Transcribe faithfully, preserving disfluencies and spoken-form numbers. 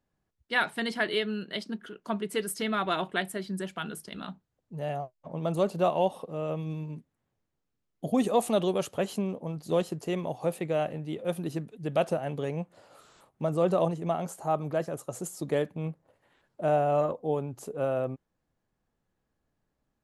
Ja, finde ich halt eben echt ein kompliziertes Thema, aber auch gleichzeitig ein sehr spannendes Thema. Naja, und man sollte da auch ähm, ruhig offener drüber sprechen und solche Themen auch häufiger in die öffentliche Debatte einbringen. Man sollte auch nicht immer Angst haben, gleich als Rassist zu gelten. Äh, und ähm,